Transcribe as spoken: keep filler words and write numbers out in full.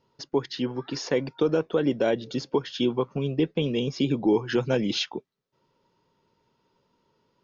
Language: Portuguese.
esportivo que segue toda a atualidade desportiva com independência e rigor jornalístico.